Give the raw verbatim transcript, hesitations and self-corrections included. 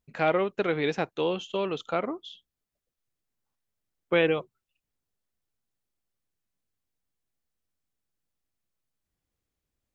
¿Carro te refieres a todos, todos los carros? Pero,